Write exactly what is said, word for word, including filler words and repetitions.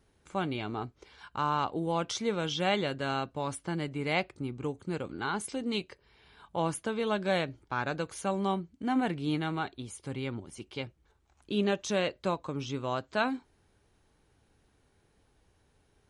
a uočljiva želja da postane direktni Brucknerov naslednik ostavila ga je, paradoksalno, na marginama istorije muzike. Inače, tokom života